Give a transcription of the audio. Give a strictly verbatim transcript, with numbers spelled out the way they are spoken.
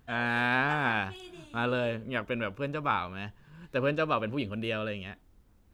อ่ามาเลยอยากเป็นแบบเพื่อนเจ้าบ่าวไหมแต่เพื่อนเจ้าบ่าวเป็นผู้หญิงคนเดียวอะไรอย่างเงี้ย